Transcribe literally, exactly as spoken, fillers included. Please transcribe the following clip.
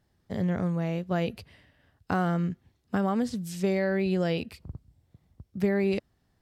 in their own way. Like, um, my mom is very, like, very